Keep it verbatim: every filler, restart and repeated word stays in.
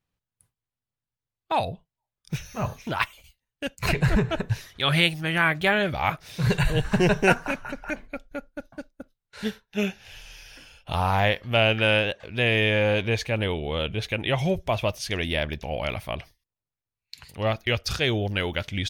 Ja. Ja. Nej. Jag har hängt med raggare, va? Nej, men det, det ska nog... Det ska, jag hoppas på att det ska bli jävligt bra i alla fall. Och jag, jag tror nog att